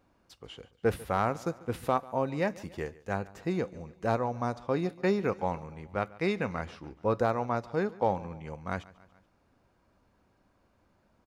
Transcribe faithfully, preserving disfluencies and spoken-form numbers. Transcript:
باشه. به فرض به فعالیتی که در طی اون درآمدهای غیر قانونی و غیر مشروع با درآمدهای قانونی و مشروع